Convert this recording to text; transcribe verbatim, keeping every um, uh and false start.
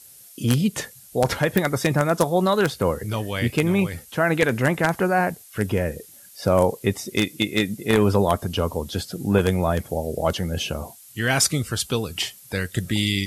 eat while typing at the same time, that's a whole nother story. No way. You kidding no me? Way. Trying to get a drink after that? Forget it. So it's it, it it was a lot to juggle, just living life while watching this show. You're asking for spillage. There could be